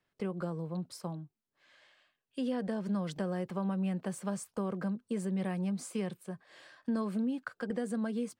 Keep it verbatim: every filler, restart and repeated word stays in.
трехголовым псом. Я давно ждала этого момента с восторгом и замиранием сердца, но в миг, когда за моей